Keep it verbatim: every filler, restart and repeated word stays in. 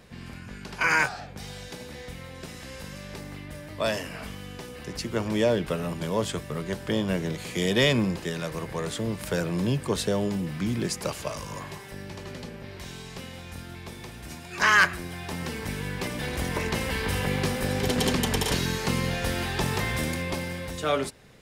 ¡Ah! Bueno, este chico es muy hábil para los negocios, pero qué pena que el gerente de la corporación Fernico sea un vil estafador. ¡Ah! Chao, Luciano.